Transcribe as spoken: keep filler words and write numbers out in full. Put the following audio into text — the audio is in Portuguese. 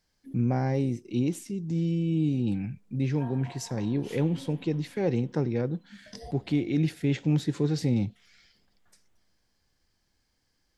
Mas esse de, de João Gomes que saiu é um som que é diferente, tá ligado? Porque ele fez como se fosse assim.